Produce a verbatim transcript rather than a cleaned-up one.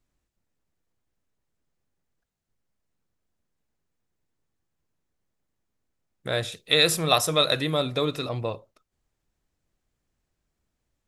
ماشي، ايه اسم العاصمة القديمة لدولة الأنباط؟